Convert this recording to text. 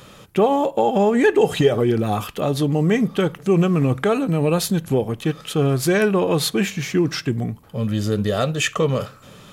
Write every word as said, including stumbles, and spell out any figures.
Da oh, je doch hier gelacht. Also im Moment wir nehmen noch Göllen, aber das nicht wahr. Jetzt äh, selten aus richtig gut Stimmung. Und wie sind die an dich gekommen?